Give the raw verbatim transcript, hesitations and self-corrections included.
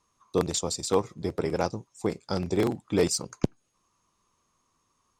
Donde su asesor de pregrado fue Andrew Gleason.